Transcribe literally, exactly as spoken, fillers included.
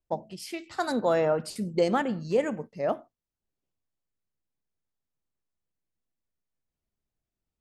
먹기 싫다는 거예요. 지금 내 말을 이해를 못해요?